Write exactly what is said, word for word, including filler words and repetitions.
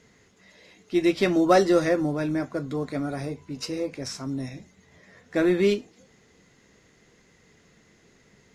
कि देखिए मोबाइल जो है, मोबाइल में आपका दो कैमरा है, एक पीछे है, एक सामने है। कभी भी